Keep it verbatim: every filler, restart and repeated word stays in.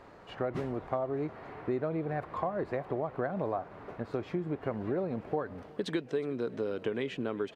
struggling with poverty. They don't even have cars. They have to walk around a lot. And so shoes become really important. It's a good thing that the donation numbers